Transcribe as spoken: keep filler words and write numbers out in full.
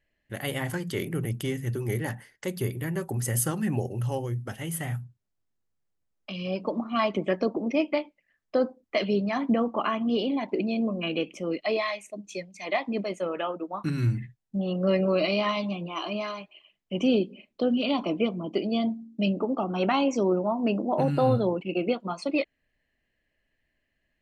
là a i phát triển đồ này kia, thì tôi nghĩ là cái chuyện đó nó cũng sẽ sớm hay muộn thôi, bà thấy sao? Ê, cũng hay, thực ra tôi cũng thích đấy. Tôi tại vì nhá, đâu có ai nghĩ là tự nhiên một ngày đẹp trời a i xâm chiếm trái đất như bây giờ đâu, đúng không? Ừ, Nhìn người người a i, nhà nhà a i. Thế thì tôi nghĩ là cái việc mà tự nhiên mình cũng có máy bay rồi đúng không? Mình cũng có ừ, ô tô rồi, thì cái việc mà xuất hiện